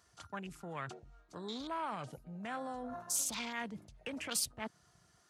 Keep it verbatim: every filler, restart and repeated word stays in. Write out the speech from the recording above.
twenty-four. Love mellow, sad, introspective.